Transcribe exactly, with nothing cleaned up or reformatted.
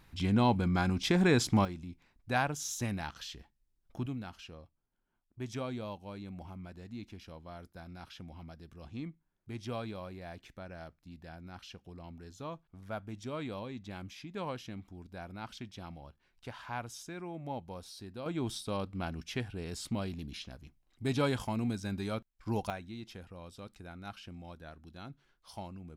جناب منوچهر اسماعیلی در سه نقشه. کدوم نقشه؟ به جای آقای محمد علی کشاورز در نقش محمد ابراهیم، به جای آقای اکبر عبدی در نقش غلامرضا و به جای آقای جمشید هاشمپور در نقش جمال، که هر سه رو ما با صدای استاد منوچهر اسماعیلی میشنویم. به جای خانم زنده یاد رقیه چهره آزاد که در نقش مادر بودن، خانم